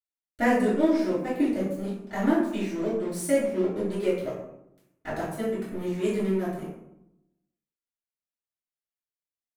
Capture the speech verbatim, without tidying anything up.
Passe de onze jours facultatifs à vingt-huit jours, dont sept jours obligatoires, à partir du premier juillet deux mille vingt et un.